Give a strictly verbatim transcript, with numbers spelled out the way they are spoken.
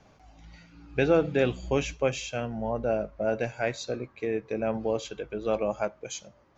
بذار دلخوش باشم مادر، بعد هشت ساله که دلم باز شده، بذار راحت باشم.